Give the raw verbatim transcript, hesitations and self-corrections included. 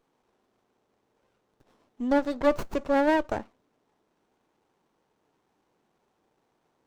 Новый год тепловато.